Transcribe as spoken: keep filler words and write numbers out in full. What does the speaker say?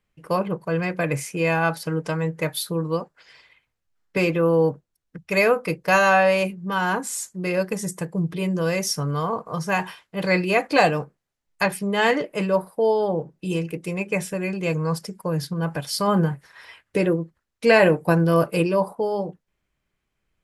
lo cual me parecía absolutamente absurdo, pero creo que cada vez más veo que se está cumpliendo eso, ¿no? O sea, en realidad, claro, al final el ojo y el que tiene que hacer el diagnóstico es una persona, pero claro, cuando el ojo